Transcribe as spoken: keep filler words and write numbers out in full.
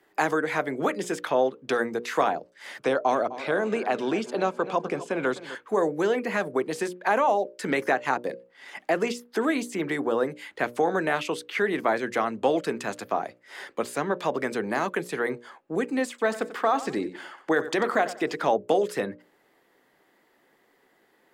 ever having witnesses called during the trial. There are apparently at least enough Republican senators who are willing to have witnesses at all to make that happen. At least three seem to be willing to have former National Security Advisor John Bolton testify. But some Republicans are now considering witness reciprocity, where if Democrats get to call Bolton,